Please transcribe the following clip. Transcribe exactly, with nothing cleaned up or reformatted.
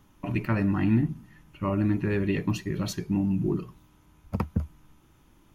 nórdica de Maine probablemente debería considerarse como un bulo.